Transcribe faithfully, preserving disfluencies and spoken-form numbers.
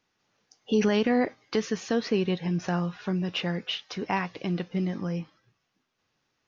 He later disassociated himself from the church to act independently.